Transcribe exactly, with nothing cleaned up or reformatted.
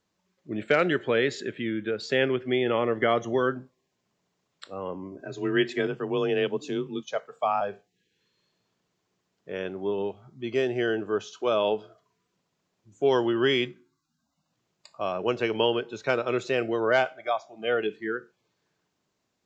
When you found your place, if you'd stand with me in honor of God's word, um, as we read together, if we're willing and able to, Luke chapter five. And we'll begin here in verse twelve. Before we read, uh, I want to take a moment, just kind of understand where we're at in the gospel narrative here.